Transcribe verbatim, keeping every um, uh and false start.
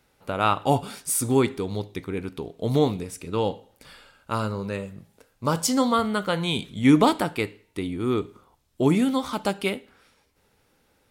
たら、あ、すごいって思ってくれると思うんですけど、あのね、街の真ん中に湯畑っていうお湯の畑、